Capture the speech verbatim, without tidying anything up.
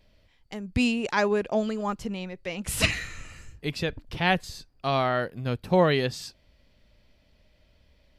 And B, I would only want to name it Banks. Except cats are notorious